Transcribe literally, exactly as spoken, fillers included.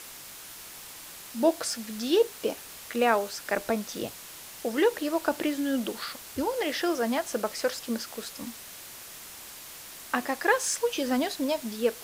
Бокс в Дьеппе, Кляус Карпантье, увлек его капризную душу, и он решил заняться боксерским искусством. А как раз случай занес меня в Дьепп.